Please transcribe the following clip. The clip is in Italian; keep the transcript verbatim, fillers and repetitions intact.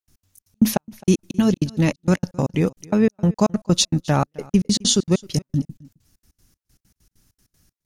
Infatti, in origine l'oratorio aveva un corpo centrale diviso su due piani.